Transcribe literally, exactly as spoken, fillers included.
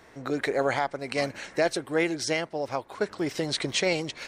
good could ever happen again. That's a great example of how quickly things can change